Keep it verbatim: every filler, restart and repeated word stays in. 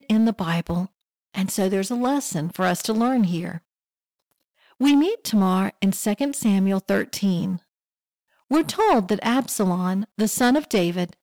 in the Bible, and so there's a lesson for us to learn here. We meet Tamar in Second Samuel thirteen. We're told that Absalom, the son of David,